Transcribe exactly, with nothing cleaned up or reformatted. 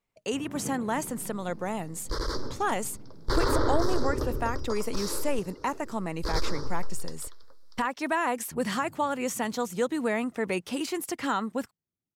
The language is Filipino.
eighty percent less than similar brands. Plus, Quince only works with factories that use safe and ethical manufacturing practices. Pack your bags with high-quality essentials you'll be wearing for vacations to come with